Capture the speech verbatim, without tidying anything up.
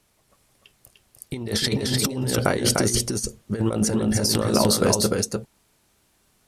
In der Schengenzone reicht es, wenn man seinen Personalausweis dabei ist.